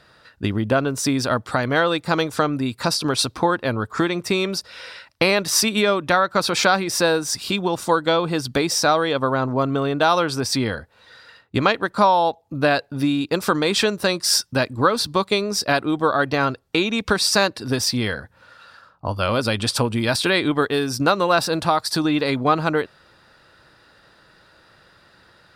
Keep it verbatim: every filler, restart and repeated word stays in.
The redundancies are primarily coming from the customer support and recruiting teams. And C E O Dara Khosrowshahi says he will forego his base salary of around one million dollars this year. You might recall that the information thinks that gross bookings at Uber are down eighty percent this year. Although, as I just told you yesterday, Uber is nonetheless in talks to lead a one hundred